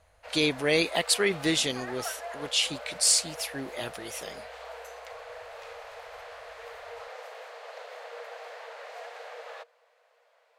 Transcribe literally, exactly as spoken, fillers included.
gave Ray X-ray vision with which he could see through everything.